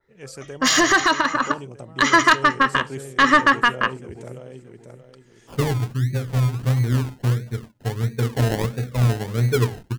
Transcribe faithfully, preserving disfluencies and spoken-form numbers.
Ese tema icónico también, ese, ese riff, ese riff ahí, ahí, ahí.